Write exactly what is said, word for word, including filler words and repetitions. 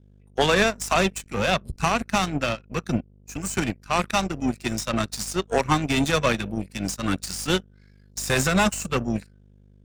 olaya sahip çıkıyor. Ya Tarkan da, bakın şunu söyleyeyim, Tarkan da bu ülkenin sanatçısı, Orhan Gencebay da bu ülkenin sanatçısı, Sezen Aksu da bu